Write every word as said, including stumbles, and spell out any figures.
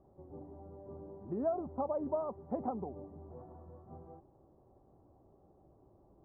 リアルサバイバーセカンド。